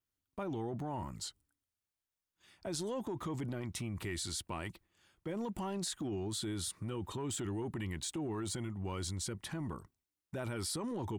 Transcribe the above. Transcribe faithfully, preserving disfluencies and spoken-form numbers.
by Laurel Bronze. As local COVID nineteen cases spike, Ben Lapine Schools is no closer to opening its doors than it was in September. That has some local